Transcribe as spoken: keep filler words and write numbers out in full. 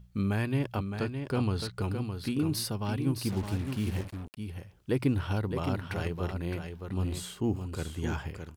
میں نے اب تک کم از کم تین سواریوں کی بکنگ کی ہے، لیکن ہر بار ڈرائیور نے منسوخ کر دیا ہے۔